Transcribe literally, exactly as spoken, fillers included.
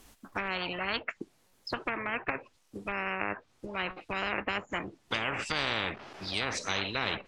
I like supermarket, but my father doesn't. Perfect. Yes, I like.